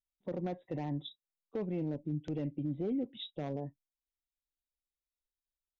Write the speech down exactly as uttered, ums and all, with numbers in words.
formats grans, cobrint la pintura amb pinzell o pistola.